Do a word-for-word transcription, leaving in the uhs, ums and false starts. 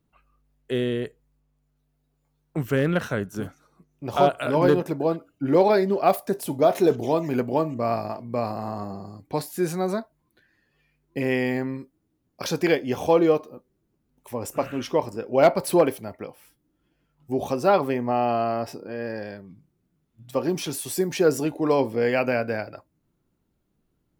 ואין לך את זה. נכון, לא ראינו את לברון, לא ראינו אף תצוגת לברון מלברון בפוסט סיזן הזה. עכשיו תראה, יכול להיות, כבר הספקנו לשכוח את זה, הוא היה פצוע לפני הפלייאוף, והוא חזר ועם הדברים של סוסים שיזריקו לו וידה ידה ידה.